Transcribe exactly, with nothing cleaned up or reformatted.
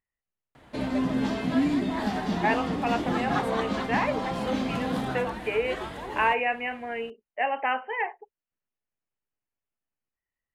Ela foi falar pra minha mãe, ai, seu filho não sei o quê. Aí a minha mãe, ela tá certa.